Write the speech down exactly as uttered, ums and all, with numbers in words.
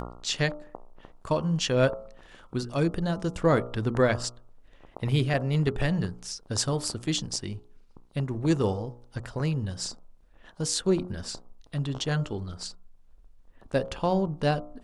check cotton shirt was open at the throat to the breast, and he had an independence, a self-sufficiency, and withal a cleanness, a sweetness, and a gentleness, that told that